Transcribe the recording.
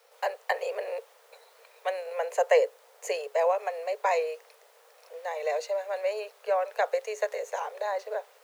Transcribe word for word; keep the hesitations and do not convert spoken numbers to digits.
อันอันนี้มันมันมันสเตจสี่แปลว่ามันไม่ไปไหนแล้วใช่ไหมมันไม่ย้อนกลับไปที่สเตจสามได้ใช่ป่ะ